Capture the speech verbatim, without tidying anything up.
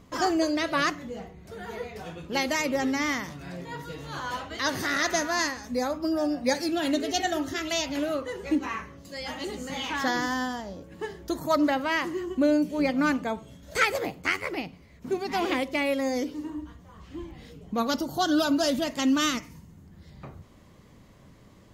ครึ่งหนึ่งนะบาสรายได้เดือนหน้าเอาขาแบบว่าเดี๋ยวมึงลงเดี๋ยวอีกหน่อยนึงก็จะได้ลงข้างแรกนะลูกใช่ทุกคนแบบว่ามึงกูอยากนอนกับท่าทำไมท่าทำไมคือไม่ต้องหายใจเลยบอกว่าทุกคนร่วมด้วยช่วยกันมาก